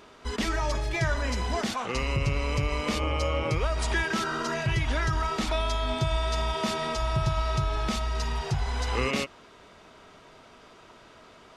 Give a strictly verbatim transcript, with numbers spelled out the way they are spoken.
You don't scare me. Work on it. Uh, let's get ready to rumble. Uh.